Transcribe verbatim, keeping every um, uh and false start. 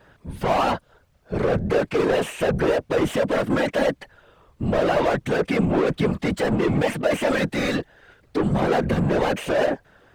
वा, रद्द केल्या सगळे पैसे परत मिळत आहेत. मला वाटलं की मूळ किमतीच्या निम्मेच पैसे मिळतील. तुम्हाला धन्यवाद सर.